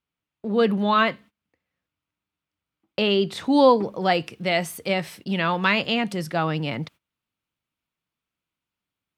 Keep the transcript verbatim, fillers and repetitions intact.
would want a tool like this if, you know, my aunt is going in.